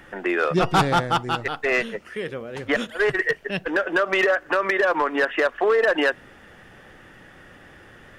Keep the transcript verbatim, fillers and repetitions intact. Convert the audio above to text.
Dios te bendiga. Este, y a ver, no, no, mira, no miramos ni hacia afuera ni hacia